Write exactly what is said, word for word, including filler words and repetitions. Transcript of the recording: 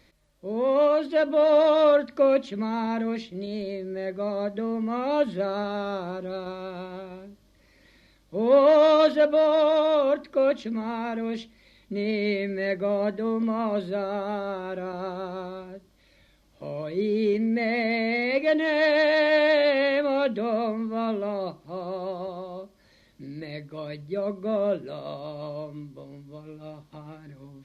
Az a bort kocsmárosné, megadom az árát. Az a bort kocsmárosné, megadom az árát. Ha én meg nem adom valaha, megadja galambom valaháról